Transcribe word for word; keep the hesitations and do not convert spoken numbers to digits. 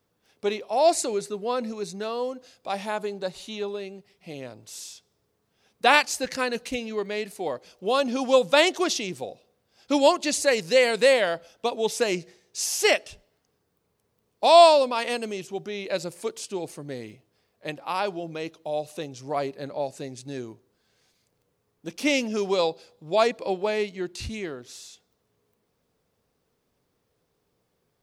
But he also is the one who is known by having the healing hands. That's the kind of king you were made for. One who will vanquish evil. Who won't just say, there, there, but will say, sit. All of my enemies will be as a footstool for me, and I will make all things right and all things new. The king who will wipe away your tears.